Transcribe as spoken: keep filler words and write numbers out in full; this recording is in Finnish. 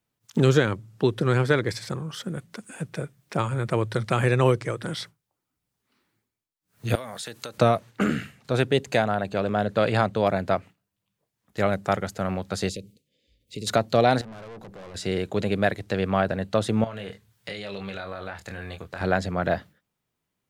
No sehän Putin on ihan selkeästi sanonut sen, että, että tämä on hänen tavoitteensa, tämä on heidän oikeutensa. Joo, sitten tota, tosi pitkään ainakin oli, mä en nyt ole ihan tuoreinta tilannetta tarkastanut, mutta siis sit jos katsoo länsimaiden ulkopuolisia kuitenkin merkittäviä maita, niin tosi moni ei ollut millään lailla lähtenyt niin kuin tähän länsimaiden